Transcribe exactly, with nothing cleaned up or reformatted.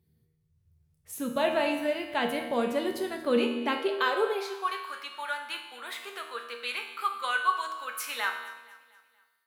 সুপারভাইজারের কাজের পর্যালোচনা করে তাকে আরও বেশি করে ক্ষতিপূরণ দিয়ে পুরস্কৃত করতে পেরে খুব গর্ববোধ করছিলাম।